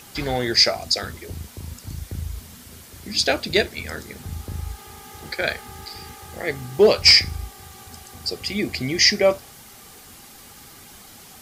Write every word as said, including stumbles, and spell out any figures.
all your shots, aren't you? You're just out to get me, aren't you? Okay. Alright, Butch. It's up to you. Can you shoot out...